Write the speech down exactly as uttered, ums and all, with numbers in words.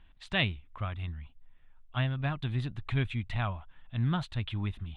"Stay!" cried Henry. "I am about to visit the Curfew Tower, and must take you with me."